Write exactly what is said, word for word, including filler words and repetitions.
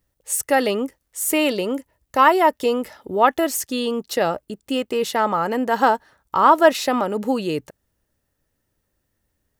Sculling, selling, kayaking, water स्कीइङ्ग् च इत्येतेषाम् आनन्दः आवर्षम् अनुभूयेत्।